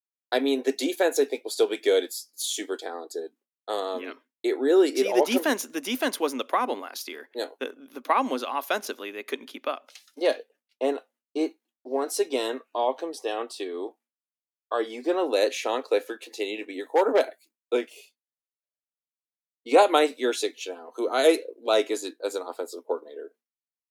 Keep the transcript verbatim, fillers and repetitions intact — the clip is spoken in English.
I mean, the defense I think will still be good. It's super talented. Um, yeah. It really See, it the defense comes... the defense wasn't the problem last year. No. The the problem was offensively they couldn't keep up. Yeah. And it once again all comes down to, are you going to let Sean Clifford continue to be your quarterback? Like, you got Mike Yurcich now, who I like as a, as an offensive coordinator.